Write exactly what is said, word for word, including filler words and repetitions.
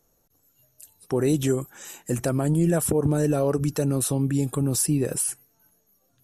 Por ello, el tamaño y la forma de la órbita no son bien conocidas.